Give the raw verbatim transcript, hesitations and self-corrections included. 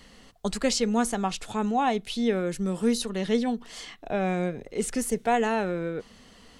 En tout cas, chez moi, ça marche trois mois et puis euh, je me rue sur les rayons. Euh, est-ce que c'est pas là euh,